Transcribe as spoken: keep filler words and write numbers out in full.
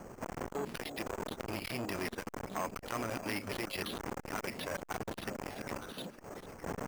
all predominantly Hinduism, are predominantly religious character and significance.